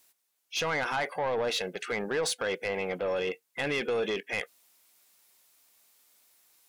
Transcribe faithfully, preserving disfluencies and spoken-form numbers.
showing a high correlation between real spray painting ability and the ability to paint.